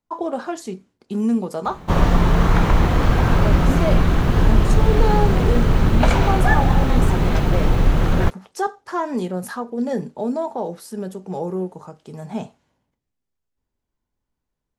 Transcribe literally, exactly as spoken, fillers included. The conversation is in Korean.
사고를 할 수 있는 거잖아? 그러니까 그게 단순한 위중한 사고는 수 있는데 복잡한 이런 사고는 언어가 없으면 조금 어려울 것 같기는 해.